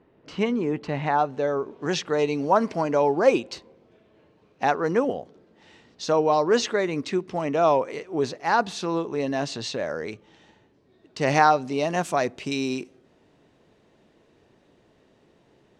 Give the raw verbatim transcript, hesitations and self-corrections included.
continue to have their risk rating one point oh rate at renewal. So while risk rating two point oh, it was absolutely necessary to have the N F I P